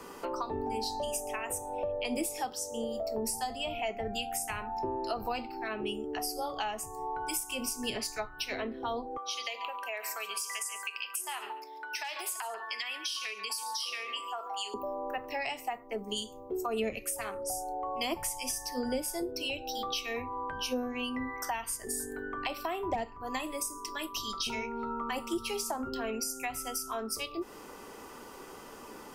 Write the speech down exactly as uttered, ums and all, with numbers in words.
accomplish these tasks, and this helps me to study ahead of the exam to avoid cramming, as well as this gives me a structure on how should I prepare for this specific exam. Try this out, and I am sure this will surely help you prepare effectively for your exams. Next is to listen to your teacher during classes. I find that when I listen to my teacher, my teacher sometimes stresses on certain